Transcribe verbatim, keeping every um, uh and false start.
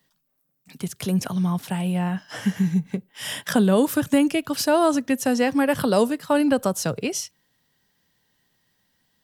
Dit klinkt allemaal vrij uh, gelovig, denk ik, of zo, als ik dit zou zeggen. Maar daar geloof ik gewoon in dat dat zo is.